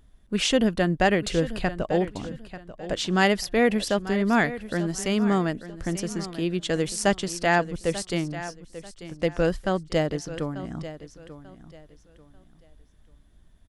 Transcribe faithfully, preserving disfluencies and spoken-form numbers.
We should have done better to have kept the old one. But she might have spared herself the remark, for in the same moment the princesses gave each other such a stab with their stings that they both fell dead as a doornail.